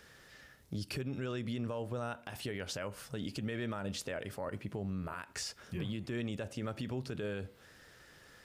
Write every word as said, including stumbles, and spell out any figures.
you couldn't really be involved with that if you're yourself. Like you could maybe manage thirty, forty people max, yeah. but you do need a team of people to do